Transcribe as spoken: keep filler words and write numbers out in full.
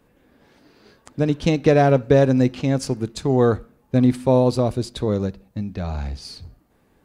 Then he can't get out of bed and they cancel the tour. Then he falls off his toilet and dies.